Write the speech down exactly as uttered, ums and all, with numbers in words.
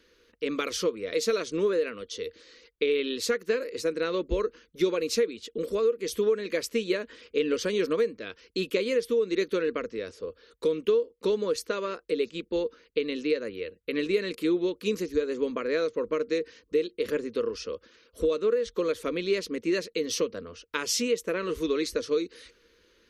en Varsovia. Es a las nueve de la noche. El Shakhtar está entrenado por Jovanišević, un jugador que estuvo en el Castilla en los años noventa y que ayer estuvo en directo en el partidazo. Contó cómo estaba el equipo en el día de ayer, en el día en el que hubo quince ciudades bombardeadas por parte del ejército ruso. Jugadores con las familias metidas en sótanos. Así estarán los futbolistas hoy